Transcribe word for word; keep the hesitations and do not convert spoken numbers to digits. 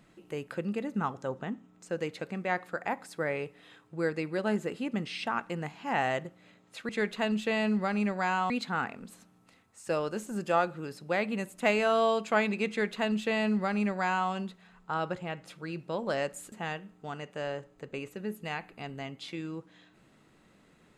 They couldn't get his mouth open, so they took him back for x-ray, where they realized that he had been shot in the head, three your attention, running around three times. So this is a dog who's wagging its tail, trying to get your attention, running around, uh, but had three bullets. Had one at the, the base of his neck and then two